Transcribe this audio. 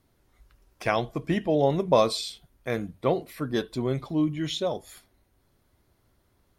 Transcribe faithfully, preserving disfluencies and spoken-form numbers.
Count the people on the bus and don't forget to include yourself.